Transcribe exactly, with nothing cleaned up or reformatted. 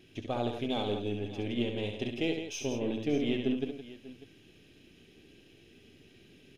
Il principale finale delle teorie metriche sono le teorie del vettore.